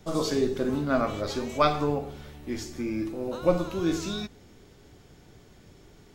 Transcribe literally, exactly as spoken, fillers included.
¿Cuándo se termina la relación? ¿Cuándo, este, o cuándo tú decides?